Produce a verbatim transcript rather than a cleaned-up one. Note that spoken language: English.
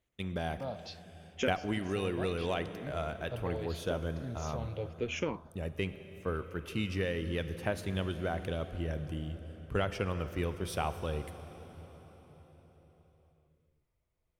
back but that we really really liked uh, at twenty-four seven. Um, of the show. Yeah, I think for for T J, he had the testing numbers to back it up. He had the production on the field for Southlake.